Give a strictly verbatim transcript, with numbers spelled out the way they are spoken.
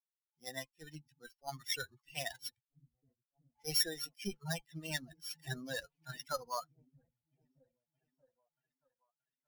and activity to perform a certain task. Okay, so he's to keep my commandments and live. Now he's talking about